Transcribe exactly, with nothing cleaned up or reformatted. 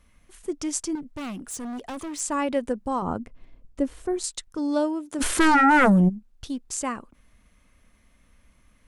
Above the distant banks on the other side of the bog, the first glow of the full moon peeps out.